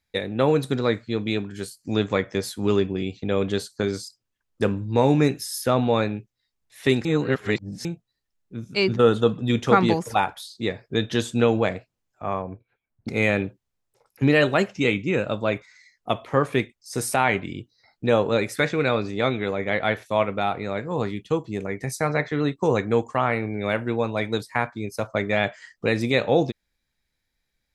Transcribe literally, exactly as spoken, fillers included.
Yeah, no one's going to like you'll be able to just live like this willingly, you know, just because the moment someone thinks the It the utopia crumbles. collapse. Yeah, there's just no way. Um, and I mean, I like the idea of like a perfect society. You know, like especially when I was younger, like I, I've thought about, you know, like, oh, a utopia, like that sounds actually really cool. Like no crime, you know, everyone like lives happy and stuff like that. But as you get older,